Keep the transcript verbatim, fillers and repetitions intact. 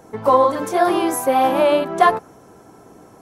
Gold until you say duck.